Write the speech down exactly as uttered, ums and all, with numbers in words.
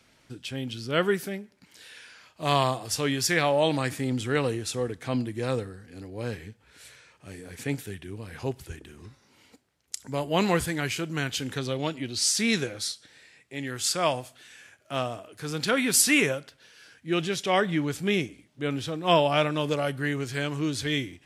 It changes everything. Uh, so you see how all my themes really sort of come together in a way. I, I think they do. I hope they do. But one more thing I should mention, because I want you to see this in yourself, because uh, until you see it, you'll just argue with me. You understand? Oh, I don't know that I agree with him. Who's he?